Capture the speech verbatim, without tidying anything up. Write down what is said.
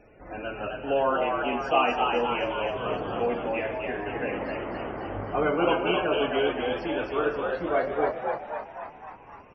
And then the floor inside the building will go into the exterior face. Okay, a little details are good. You can see this vertical two by four.